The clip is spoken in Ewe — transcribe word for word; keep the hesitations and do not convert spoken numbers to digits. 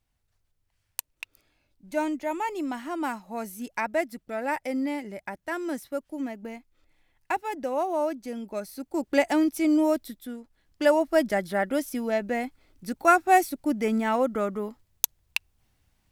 John Dramani Mahama xɔ zi abe dukplɔla ene le Atamis ƒe ku megbe. Eƒe dɔwɔwɔwo dze ŋgɔ suku kple eŋutinuwo tutu kple woƒe dzadzraɖo si wɔe be dukɔa ƒe sukudenyawo ɖɔ ɖo.